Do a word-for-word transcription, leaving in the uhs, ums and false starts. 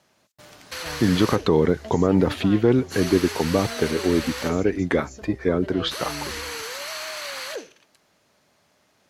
Il giocatore comanda Fievel e deve combattere o evitare i gatti e altri ostacoli.